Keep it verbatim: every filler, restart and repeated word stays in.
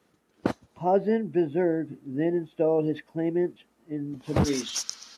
Hazan Bazurg then installed his claimant in Tabriz.